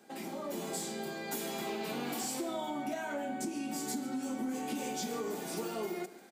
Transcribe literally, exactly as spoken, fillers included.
Stone guarantees to lubricate your throat.